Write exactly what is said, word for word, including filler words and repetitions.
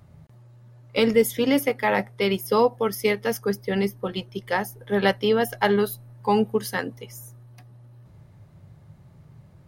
El desfile se caracterizó por ciertas cuestiones políticas relativas a los concursantes.